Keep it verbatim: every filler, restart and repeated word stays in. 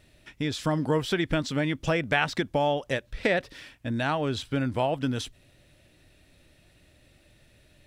He is from Grove City, Pennsylvania, played basketball at Pitt, and now has been involved in this